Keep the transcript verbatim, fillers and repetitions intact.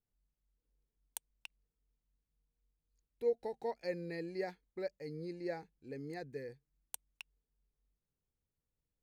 To kɔkɔ enelia kple enyilia le mía de.